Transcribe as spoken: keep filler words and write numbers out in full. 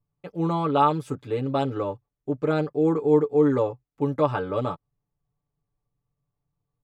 उंडो लांब सुतलेन बांदलो, उपरांत ओड ओड ओडलो, पूण तो हाल्लो ना.